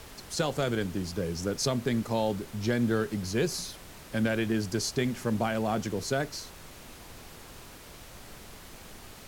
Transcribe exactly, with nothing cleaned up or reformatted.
self-evident these days that something called gender exists and that it is distinct from biological sex?